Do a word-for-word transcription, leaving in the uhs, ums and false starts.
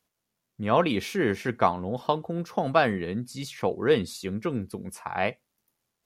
苗礼士是港龙航空创办人及首任行政总裁。